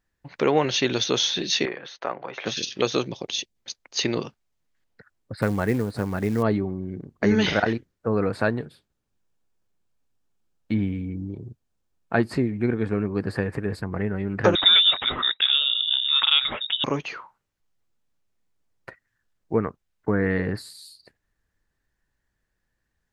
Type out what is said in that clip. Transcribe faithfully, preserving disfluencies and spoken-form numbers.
Pero bueno, sí, los dos sí, sí, están guays. Los, los dos mejores, sí, sin duda. O San Marino, en San Marino hay un, hay un Meh. rally todos los años y hay, sí, yo creo que es lo único que te sé decir de San Marino, hay un rally. Rollo. Bueno, pues